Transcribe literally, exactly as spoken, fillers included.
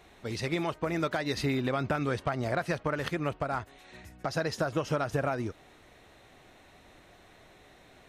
Y seguimos poniendo calles y levantando España. Gracias por elegirnos para pasar estas dos horas de radio.